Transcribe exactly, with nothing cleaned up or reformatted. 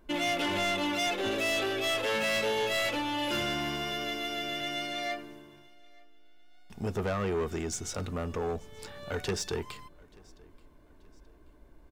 With the value of these, the sentimental, artistic,